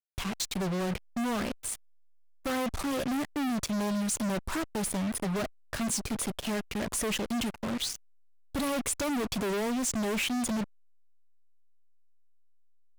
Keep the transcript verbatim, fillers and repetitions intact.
attached to the word mores, for I apply it not only to manners in the proper sense of what constitutes a character of social intercourse, but I extend it to the various notions and